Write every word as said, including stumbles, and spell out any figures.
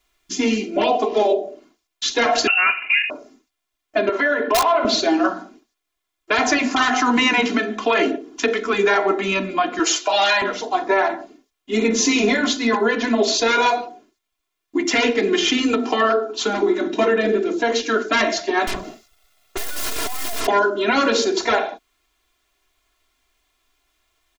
see multiple steps. And the very bottom center, that's a fracture management plate. Typically that would be in like your spine or something like that. You can see here's the original setup. We take and machine the part so that we can put it into the fixture. Thanks, Ken. Part, you notice it's got